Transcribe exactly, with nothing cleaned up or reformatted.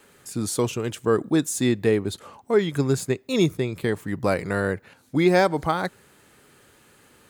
to The Social Introvert with Sid Davis, or you can listen to Anything Carefree Black Nerd. We have a podcast.